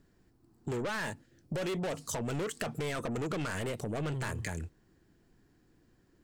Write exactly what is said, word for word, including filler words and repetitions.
หรือว่าบริบทของมนุษย์กับแมวกับมนุษย์กับหมาเนี่ยผมว่ามันต่างกัน